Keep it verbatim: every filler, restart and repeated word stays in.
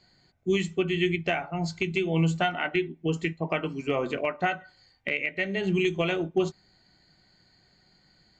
quiz প্ৰতিযোগিতা সাংস্কৃতিক অনুষ্ঠান আদি উপস্থিত থকাটো বুজোৱা হৈছে অৰ্থাৎ এটেন্ডেন্স বুলি ক'লে উপস্থিত